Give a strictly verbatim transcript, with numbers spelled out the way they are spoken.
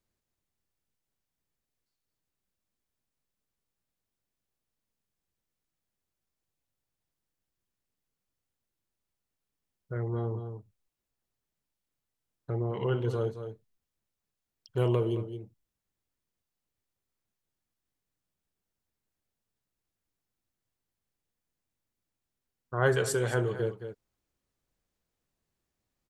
تمام. تمام، قول لي طيب. يلا بينا. عايز أسئلة حلوة كده.